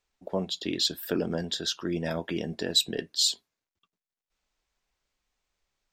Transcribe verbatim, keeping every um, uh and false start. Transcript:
quantities of filamentous green algae and desmids.